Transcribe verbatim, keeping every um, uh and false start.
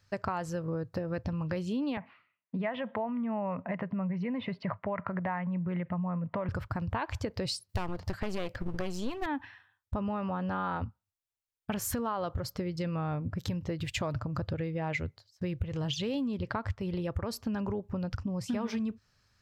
заказывают в этом магазине. Я же помню этот магазин еще с тех пор, когда они были, по-моему, только ВКонтакте, то есть там вот эта хозяйка магазина, по-моему, она рассылала просто, видимо, каким-то девчонкам, которые вяжут, свои предложения или как-то, или я просто на группу наткнулась, mm-hmm. я уже не